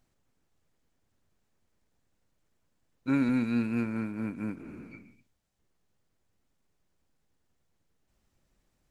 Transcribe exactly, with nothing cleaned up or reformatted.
うんうんうんうんうんうんうん。